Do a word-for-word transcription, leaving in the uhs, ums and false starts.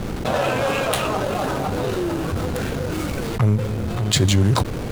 چجوری